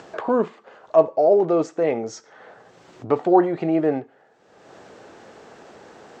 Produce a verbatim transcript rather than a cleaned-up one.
proof of all of those things before you can even